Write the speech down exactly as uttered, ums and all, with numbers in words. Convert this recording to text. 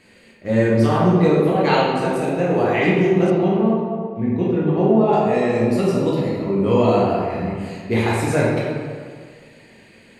آآ بصراحة ممكن أتفرّج على المسلسل ده وأعيده كذا مرّة من كتر ما هو آآ مسلسل مضحك أو اللي هو يعني بيحسّسك